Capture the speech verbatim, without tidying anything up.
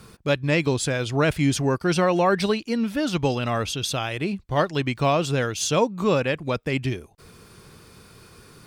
But Nagel says refuse workers are largely invisible in our society, partly because they're so good at what they do.